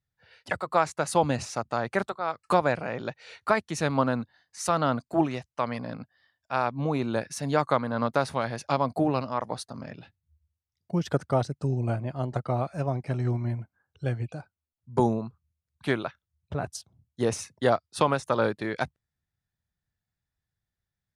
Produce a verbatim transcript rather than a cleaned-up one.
Jakakaa sitä somessa tai kertokaa kavereille. Kaikki semmoinen sanan kuljettaminen ää, muille, sen jakaminen on tässä vaiheessa aivan kullan arvosta meille. Kuiskatkaa se tuuleen ja antakaa evankeliumin levitä. Boom. Kyllä. Plats. Yes. Ja somesta löytyy